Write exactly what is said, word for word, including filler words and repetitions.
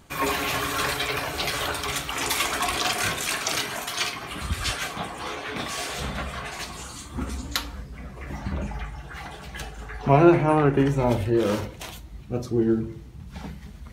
Why the hell are these not here? That's weird.